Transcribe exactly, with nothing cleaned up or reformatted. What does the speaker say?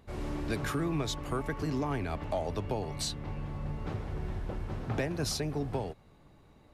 The crew must perfectly line up all the bolts. Bend a single bolt.